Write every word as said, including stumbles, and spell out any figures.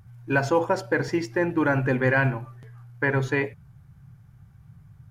Las hojas persisten durante el verano, pero se